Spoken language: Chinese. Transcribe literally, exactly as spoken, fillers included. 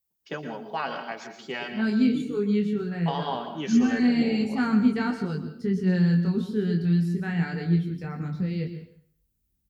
偏文化的还是偏还有艺术艺术类的，哦，艺术因类的博物馆。为像毕加索这些都是就是西班牙的艺术家嘛，所以